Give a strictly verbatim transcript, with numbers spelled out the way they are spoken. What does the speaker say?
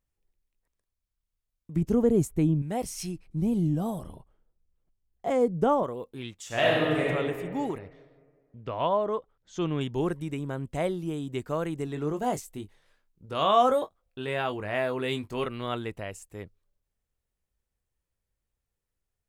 Vi trovereste immersi nell'oro. È d'oro il cielo dietro alle figure. D'oro sono i bordi dei mantelli e i decori delle loro vesti. D'oro le aureole intorno alle teste.